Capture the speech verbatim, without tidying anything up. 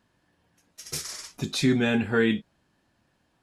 The two men hurried